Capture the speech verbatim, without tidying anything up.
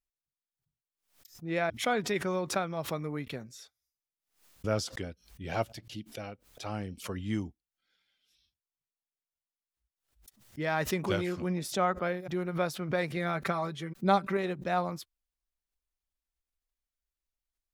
Yeah, I try to take a little time off on the weekends. That's good. You have to keep that time for you. Yeah, I think when Definitely. you when you start by doing investment banking out of college, you're not great at balance.